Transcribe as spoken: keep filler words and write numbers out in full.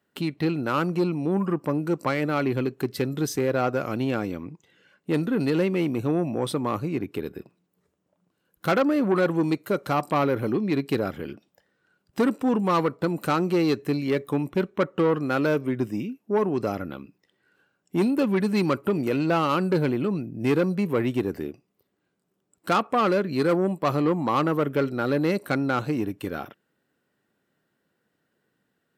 கீட்டில் நான்கில் மூன்று பங்கு பயனாளிகளுக்கு சென்று சேராத அநியாயம் என்று நிலைமை மிகவும் மோசமாக இருக்கிறது. கடமை உணர்வு மிக்க காப்பாளர்களும் இருக்கிறார்கள். திருப்பூர் மாவட்டம் காங்கேயத்தில் இயக்கும் பிற்பட்டோர் நல விடுதி ஓர் உதாரணம். இந்த விடுதி மட்டும் எல்லா ஆண்டுகளிலும் நிரம்பி வழிகிறது. காப்பாளர் இரவும் பகலும் மாணவர்கள் நலனே கண்ணாக இருக்கிறார்.